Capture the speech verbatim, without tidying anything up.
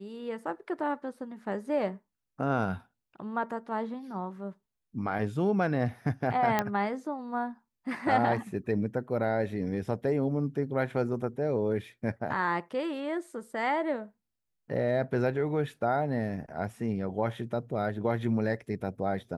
E sabe o que eu tava pensando em fazer? Ah, Uma tatuagem nova. mais uma, né? É, mais uma. Ai, você tem muita coragem. Eu só tenho uma, não tenho coragem de fazer outra até hoje. Ah, que isso, sério? É, apesar de eu gostar, né? Assim, eu gosto de tatuagem. Gosto de mulher que tem tatuagem